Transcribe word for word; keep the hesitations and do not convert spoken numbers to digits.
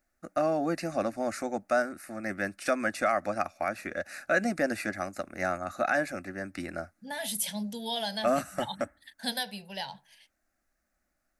哦，我也听好多朋友说过，班夫那边专门去阿尔伯塔滑雪，呃，那边的雪场怎么样啊？和安省这边比呢？那是强多了，那比不了，啊，那比不了。